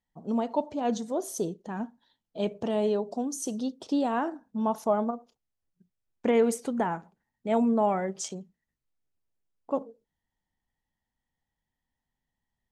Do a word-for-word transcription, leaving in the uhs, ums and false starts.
Não é copiar de você, tá? É para eu conseguir criar uma forma para eu estudar, né? Um norte. Co-